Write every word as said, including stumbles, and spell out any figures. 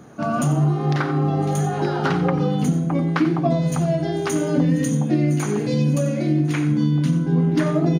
But keep on spending sunny thinking ways. We're gonna